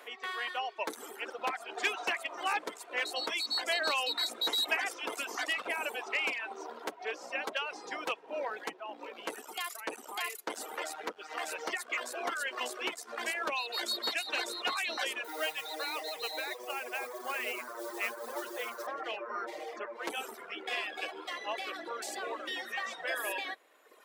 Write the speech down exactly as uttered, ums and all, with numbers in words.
Ethan Randolfo into the box with two seconds left, and Malik Sparrow smashes the stick out of his hands to send us to the fourth. Randolfo in the end trying to tie it to the second quarter, and Malik Sparrow just annihilated Brendan Krause on the backside of that play and forced a turnover to bring us to the end of the first quarter. Malik Sparrow